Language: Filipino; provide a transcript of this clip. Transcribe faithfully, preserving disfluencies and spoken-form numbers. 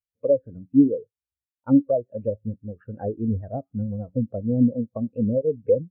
presyo ng fuel. Ang price adjustment motion ay iniharap ng mga kumpanya noong pang Enero twenty